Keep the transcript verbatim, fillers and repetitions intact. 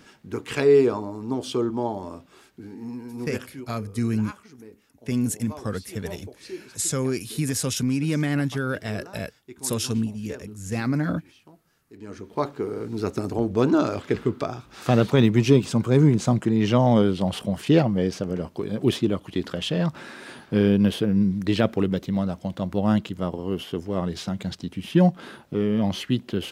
de créer un, non seulement une ouverture of doing things in productivity. So he's a social media manager at, at Social Media Examiner. Eh bien, je crois que nous atteindrons au bonheur, quelque part. Enfin, d'après les budgets qui sont prévus, il semble que les gens en seront fiers, mais ça va leur, aussi leur coûter très cher. Euh, ne, déjà pour le bâtiment d'art contemporain qui va recevoir les cinq institutions. Euh, ensuite,